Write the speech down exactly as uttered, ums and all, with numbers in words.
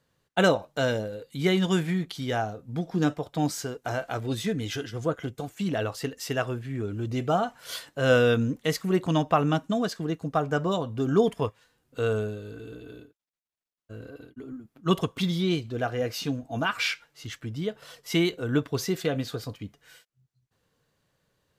Alors, heu, il y a une revue qui a beaucoup d'importance à à vos yeux, mais je je vois que le temps file. Alors c'est l c'est la revue, heu, Le Débat. Hem, est-ce que vous voulez qu'on en parle maintenant ou est-ce que vous voulez qu'on parle d'abord de l'autre, heu heu, le le l'autre pilier de la réaction en marche, si je puis dire, c'est, heu, le procès fait à mai soixante-huit?